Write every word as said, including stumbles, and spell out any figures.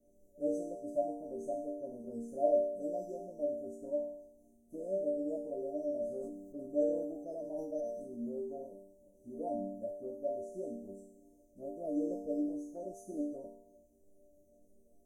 Eso es lo que estamos conversando con el registrador. Él ayer me manifestó que no tenía problema en hacer primero Bucaramanga y luego Girón, de acuerdo a los tiempos. Nosotros ayer le pedimos por escrito